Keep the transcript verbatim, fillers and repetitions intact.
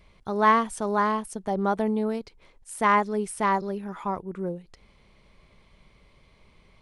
Alas, alas, if thy mother knew it, sadly, sadly her heart would rue it.